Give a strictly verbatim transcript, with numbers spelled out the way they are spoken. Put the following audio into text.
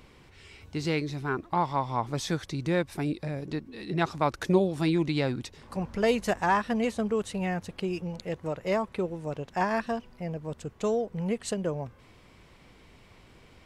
Dan zeggen ze van, ach, ach, ach, wat zucht die dub van, uh, de, in elk geval het knol van jullie jeugd. Complete agen is om door het aan te kijken. Het wordt elke keer wordt het ager en er wordt totaal niks aan doen.